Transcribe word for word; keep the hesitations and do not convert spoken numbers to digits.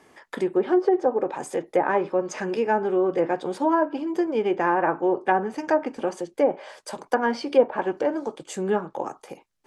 그리고 현실적으로 봤을 때 '아 이건 장기간으로 내가 좀 소화하기 힘든 일이다.'라고 라는 생각이 들었을 때 적당한 시기에 발을 빼는 것도 중요한 것 같아.